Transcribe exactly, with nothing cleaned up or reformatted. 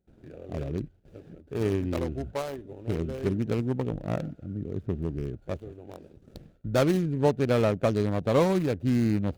a la ley. El, el, ocupa y como no el, le... el, el ocupa como, ah, amigo, eso es lo que pasa. David Botera, el alcalde de Mataró, y aquí nos